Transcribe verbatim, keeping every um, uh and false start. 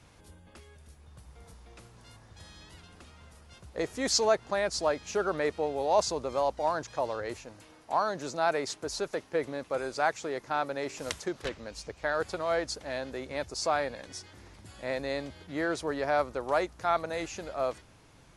A few select plants like sugar maple will also develop orange coloration. Orange is not a specific pigment, but is actually a combination of two pigments, the carotenoids and the anthocyanins. And in years where you have the right combination of